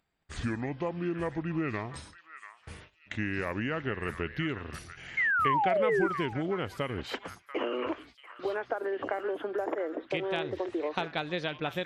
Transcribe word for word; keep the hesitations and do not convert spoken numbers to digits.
Mencionó también la primera que había que repetir. Encarna Fuertes, muy buenas tardes. Buenas tardes, Carlos, un placer. ¿Qué tal, contigo. Alcaldesa? El placer